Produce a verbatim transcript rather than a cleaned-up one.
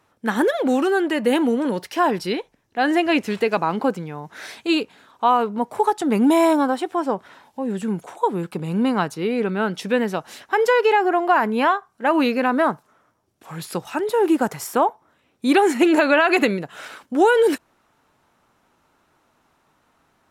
나는 모르는데 내 몸은 어떻게 알지? 라는 생각이 들 때가 많거든요. 이, 아, 뭐, 코가 좀 맹맹하다 싶어서, 어, 요즘 코가 왜 이렇게 맹맹하지? 이러면 주변에서 환절기라 그런 거 아니야? 라고 얘기를 하면, 벌써 환절기가 됐어? 이런 생각을 하게 됩니다. 뭐였는데?